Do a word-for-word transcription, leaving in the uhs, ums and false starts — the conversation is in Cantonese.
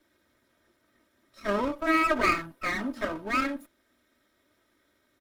土瓜灣港島灣